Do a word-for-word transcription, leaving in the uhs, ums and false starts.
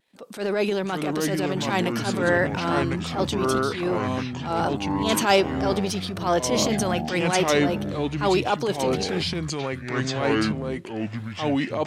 For the regular Muck episodes, I've been trying to cover um, L G B T Q, uh, anti-L G B T Q politicians, and like bring light to like how we uplifted politicians, and like bring light to like how we up.